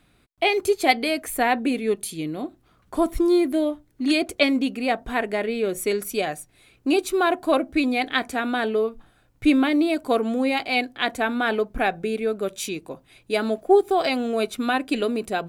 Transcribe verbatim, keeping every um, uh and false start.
En tich adek saa abiriyo otieno, koth nyidho, liet en digri apar gariyo Celsius, ng'ich mar kor piny en atamalo, pi manie kor muya en atamalo prabiriyo gochiko, yamo kutho e ng'wech mar kilomita